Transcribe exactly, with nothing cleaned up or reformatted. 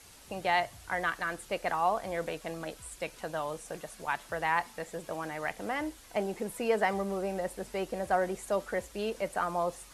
can get are not non-stick at all, and your bacon might stick to those, so just watch for that. This is the one I recommend. And you can see as I'm removing this, this bacon is already so crispy, it's almost